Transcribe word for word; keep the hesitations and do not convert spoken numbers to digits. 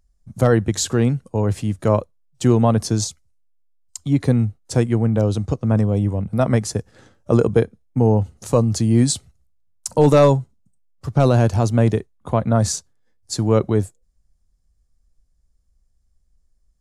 very big screen, or if you've got dual monitors, you can take your windows and put them anywhere you want, and that makes it a little bit more fun to use. Although Propellerhead has made it quite nice to work with.